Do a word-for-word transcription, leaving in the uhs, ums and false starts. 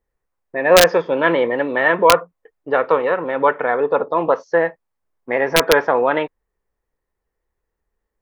मैंने तो ऐसा सुना नहीं। मैंने मैं बहुत जाता हूँ यार, मैं बहुत ट्रैवल करता हूँ बस से। मेरे साथ तो ऐसा हुआ नहीं।